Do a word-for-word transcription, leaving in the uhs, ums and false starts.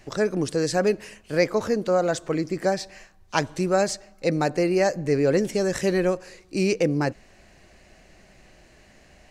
Mujer, como ustedes saben, recogen todas las políticas activas en materia de violencia de género y en materia